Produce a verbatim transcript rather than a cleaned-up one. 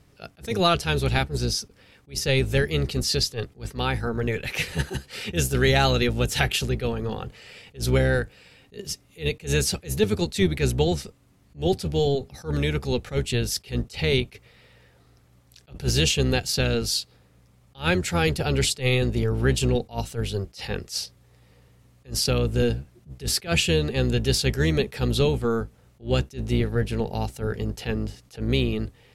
I think a lot of times what happens is we say they're inconsistent with my hermeneutic is the reality of what's actually going on, is where is it, cause it's, it's difficult too, because both multiple hermeneutical approaches can take a position that says, I'm trying to understand the original author's intent. And so the discussion and the disagreement comes over what did the original author intend to mean,